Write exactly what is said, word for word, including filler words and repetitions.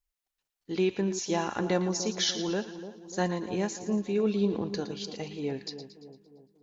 Lebensjahr an der Musikschule seinen ersten Violinunterricht erhielt.